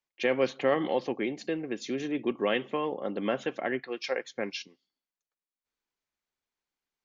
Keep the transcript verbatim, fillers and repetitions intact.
Jervois' term also coincided with unusually good rainfall and a massive agricultural expansion.